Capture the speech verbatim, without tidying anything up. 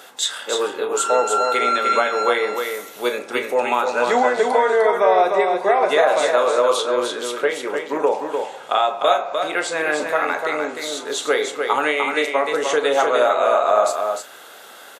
It was it was horrible getting them right away within three four months. That's you were the corner of uh, Diego Corrales. Yes, that was that was it was, it was crazy. It was brutal. Uh, but Peterson and Khan, I think it's, it's great. one hundred eighty days, but I'm pretty sure they have a. a, a, a